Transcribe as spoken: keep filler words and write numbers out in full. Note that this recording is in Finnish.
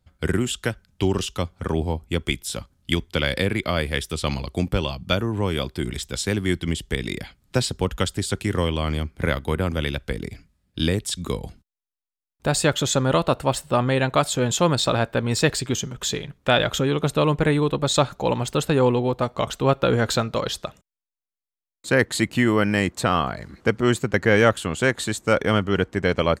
Ryskä, turska, ruho ja pizza juttelee eri aiheista samalla kun pelaa Battle Royale-tyylistä selviytymispeliä. Tässä podcastissa kiroillaan ja reagoidaan välillä peliin. Let's go! Tässä jaksossa me rotat vastataan meidän katsojien somessa lähettämiin seksikysymyksiin. Tämä jakso on julkaistu alun perin YouTubessa kolmastoista joulukuuta kaksituhattayhdeksäntoista. Seksi Q and A time. Te pyysitte tekemään jakson seksistä ja me pyydettiin teitä laittamaan